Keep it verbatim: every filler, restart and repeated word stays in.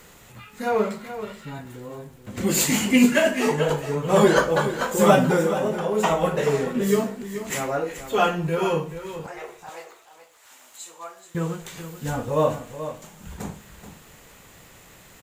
Siapa? Sandon. Pusing. Oh ya, oh. Sando, Sando, sama deh. Iya, iya. Ngawal. Sando. Ayo, sampai sampai. Suwon. Nah, kok.